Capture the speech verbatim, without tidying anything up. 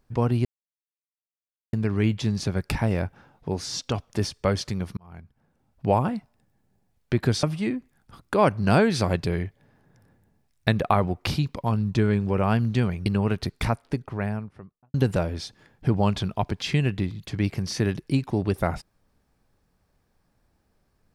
Everybody in the regions of Achaia will stop this boasting of mine. Why? Because of you? God knows I do. And I will keep on doing what I'm doing in order to cut the ground from under those who want an opportunity to be considered equal with us.